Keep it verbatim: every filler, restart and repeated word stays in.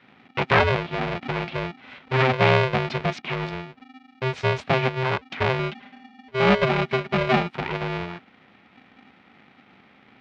My brother and I are working, and I ran them to this castle. Since they have not turned, nor would I think they will forevermore.